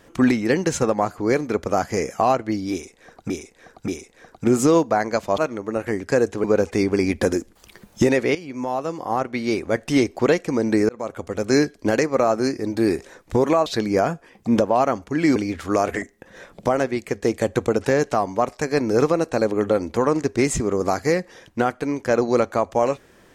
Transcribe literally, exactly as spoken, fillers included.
புள்ளி இரண்டு சதமாக உயர்ந்திருப்பதாக RBI reserve bank of நிபுணர்கள் கருத்து விவரத்தை வெளியிட்டது. எனவே இம்மாதம் ஆர்பிஐ வட்டியை குறைக்கும் என்று எதிர்பார்க்கப்பட்டது நடைபெறாது என்று பொருளாதார ஆஸ்திரேலியா இந்த வாரம் புள்ளி வெளியிட்டுள்ளார்கள். பணவீக்கத்தை கட்டுப்படுத்த தாம் வர்த்தக நிறுவன தலைவர்களுடன் தொடர்ந்து பேசி வருவதாக நாட்டின் கருவூல காப்பாளர்